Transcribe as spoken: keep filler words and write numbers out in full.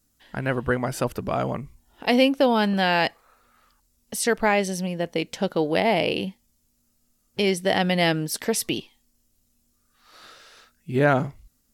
I never bring myself to buy one. I think the one that surprises me that they took away is the M and M's Crispy. Yeah.